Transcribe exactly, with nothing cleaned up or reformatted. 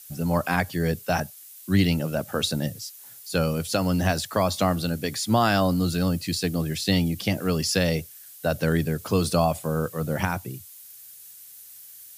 the more accurate that reading of that person is. So if someone has crossed arms and a big smile, and those are the only two signals you're seeing, you can't really say that they're either closed off or, or they're happy.